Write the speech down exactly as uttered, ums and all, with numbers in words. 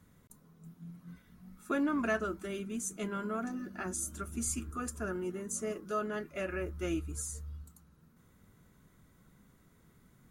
Fue nombrado Davis en honor al astrofísico estadounidense Donald R. Davis.